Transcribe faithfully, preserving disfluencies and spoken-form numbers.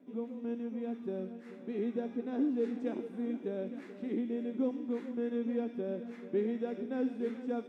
قم من بيته بيدك نزل جفيته، شيل القمقم من بيته بيدك نزل جفيته.